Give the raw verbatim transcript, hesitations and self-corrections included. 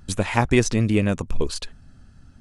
was the happiest Indian at the post.